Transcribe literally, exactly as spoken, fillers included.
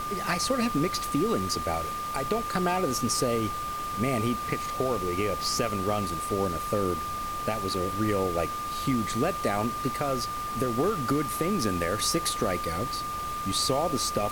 I sort of have mixed feelings about it. I don't come out of this and say, man, he pitched horribly. He gave up seven runs and four and a third. That was a real, like, huge letdown, because there were good things in there. Six strikeouts. You saw the stuff